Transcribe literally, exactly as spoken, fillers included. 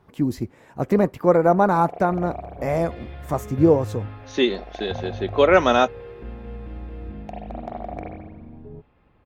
chiusi, altrimenti correre a Manhattan è fastidioso. Sì, sì, sì, sì. Correre a Manhattan